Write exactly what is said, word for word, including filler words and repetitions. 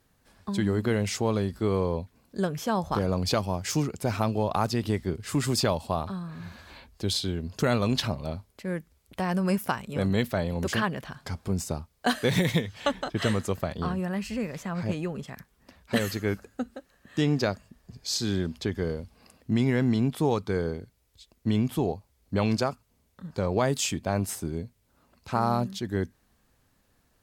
就有一个人说了一个冷笑话，对，冷笑话，在韩国阿杰给个叔叔笑话，就是突然冷场了，就是大家都没反应，没反应，都看着他，嘎bun사，对，就这么做反应啊，原来是这个，下回可以用一下。还有这个띵작是这个名人名作的名作명작的歪曲单词，它这个